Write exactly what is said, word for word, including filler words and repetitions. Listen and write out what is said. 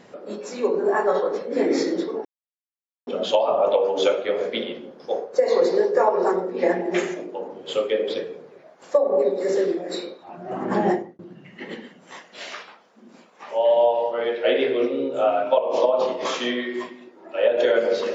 以至于我们按照所听见的行出来。所行嘅道路上叫佢必然蒙福。在所行嘅道路上必然蒙福。所以基督聖名。奉基督嘅聖名去。嗯。我去睇呢本誒哥林多前書第一章嘅時候。